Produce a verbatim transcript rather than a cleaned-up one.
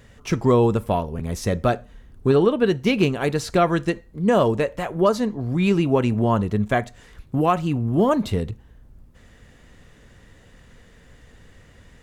to grow the following, I said. But with a little bit of digging, I discovered that no, that that wasn't really what he wanted. In fact, what he wanted